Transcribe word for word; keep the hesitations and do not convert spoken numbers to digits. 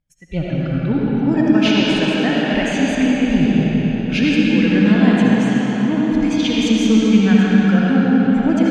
В девяносто пятом году город вошел в состав Российской империи. Жизнь города наладилась, но в тысяча восемьсот тринадцатом году в ходе